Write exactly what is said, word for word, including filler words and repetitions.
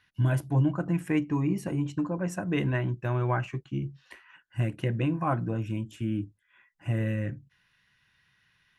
Mas por nunca ter feito isso, a gente nunca vai saber, né? Então eu acho que é, que é bem válido a gente é,